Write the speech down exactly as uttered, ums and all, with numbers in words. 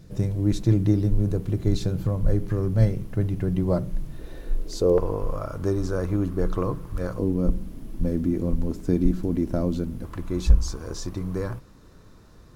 I think we're still dealing with applications from April, May twenty twenty-one. So uh, there is a huge backlog. There are over maybe almost thirty, forty thousand applications uh, sitting there.